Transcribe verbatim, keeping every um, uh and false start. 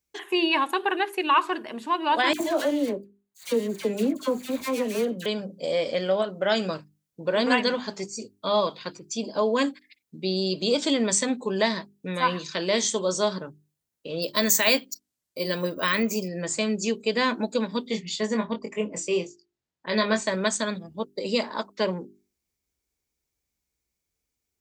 نفسي هاصبّر نفسي العشر دق مش هُم بيقعدوا وعايزة أقول لِك في في الميك اب في حاجة اللي هي البريم آآ اللي هو البرايمر، البرايمر ده البرايمر. لو حطيتيه آه حطيتيه الأول بي بيقفل المسام كلّها، ما صح. يخلّيهاش تبقى ظاهرة، يعني أنا ساعات لمّا بيبقى عندي المسام دي وكده ممكن ما احطش مش لازم أحط كريم أساس، أنا مثلًا، مثلًا هاحط هي أكتر